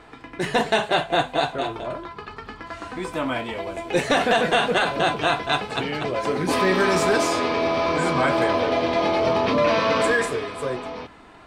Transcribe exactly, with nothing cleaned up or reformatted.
What? Whose dumb idea was it? So whose favorite is this? This is my favorite. Seriously, it's like...